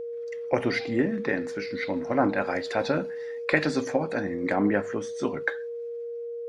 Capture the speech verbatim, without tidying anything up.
Otto Stiel, der inzwischen schon Holland erreicht hatte, kehrte sofort an den Gambia-Fluss zurück.